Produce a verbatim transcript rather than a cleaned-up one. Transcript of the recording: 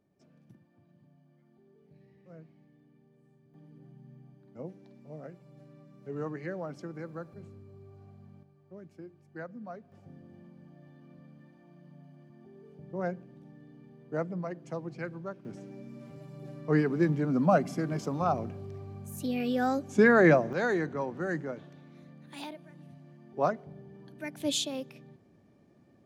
Go ahead. Nope. All right. Maybe over here. Want to sit with they have breakfast? Go ahead, sit. Grab the mic. Go ahead. Grab the mic. Tell what you had for breakfast. Oh, yeah, we didn't give him the mic. Say it nice and loud. Cereal. Cereal. There you go. Very good. I had a breakfast. What? A breakfast shake.